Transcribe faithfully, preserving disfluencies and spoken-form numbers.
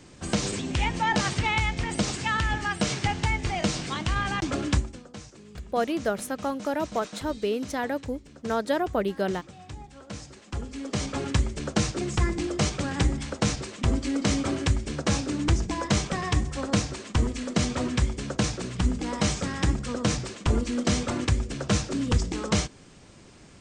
ପରିଦର୍ଶକଙ୍କର ପଛ ବେଞ୍ଚ ଆଡ଼କୁ ନଜର ପଡ଼ିଗଲା।